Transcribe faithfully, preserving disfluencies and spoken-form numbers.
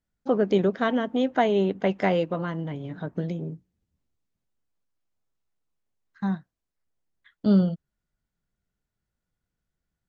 ปกติลูกค้านัดนี่ไปไปไกลประมาณไหนอะคะคุณลิงค่ะอืม